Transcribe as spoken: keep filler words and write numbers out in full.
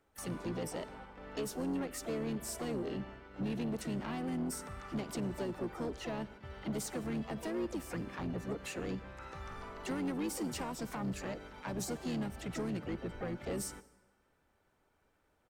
Simply Visit. It's one you experience slowly, moving between islands, connecting with local culture, and discovering a very different kind of luxury. During a recent Charter fan trip, I was lucky enough to join a group of brokers